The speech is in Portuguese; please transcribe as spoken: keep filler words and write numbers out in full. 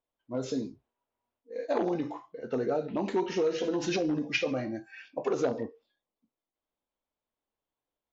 Mas assim, é único, é, tá ligado? Não que outros jogadores também não sejam únicos também, né? Mas, por exemplo,